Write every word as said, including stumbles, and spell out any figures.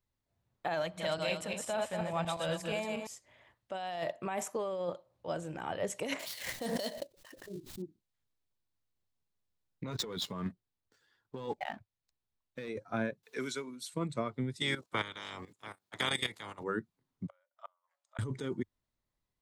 at like tailgates and stuff and watch those games. But my school was not as good. That's always fun. Well, yeah. Hey, I it was it was fun talking with you, but um, I, I gotta get going to work. But um, I hope that we